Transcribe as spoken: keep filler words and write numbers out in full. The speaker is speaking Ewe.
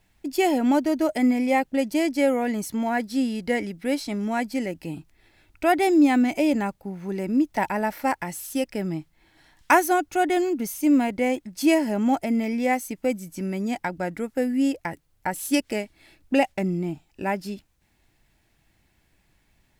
Dziehe mɔdodo enelia kple J J Rawlings mɔa dzi yi ɖe Liberation mɔa dzi le Gɛn. Trɔ ɖe miame eye nàku ʋu le mita alafa asieke me. Azɔ trɔ ɖe nuɖusime ɖe dziehe mɔ enelia si ƒe didime nye agbadroƒe wui asieke kple ene la dzi.